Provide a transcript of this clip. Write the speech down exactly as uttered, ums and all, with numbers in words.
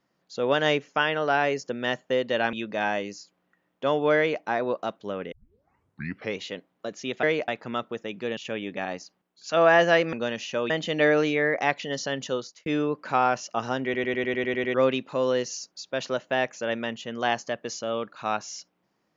So when I finalize the method that I'm you guys, don't worry, I will upload it. Be patient. Let's see if I, I come up with a good and show you guys. So as I'm going to show you, mentioned earlier, Action Essentials two costs one hundred. Rhodey Polis special effects that I mentioned last episode costs